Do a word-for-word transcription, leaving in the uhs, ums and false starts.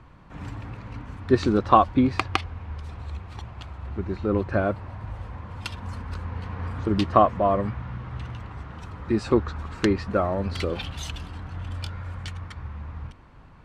This is the top piece with this little tab. So it'll be top, bottom. These hooks face down, so